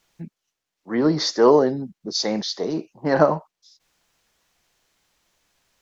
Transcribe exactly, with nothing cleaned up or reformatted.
really still in the same state, you know?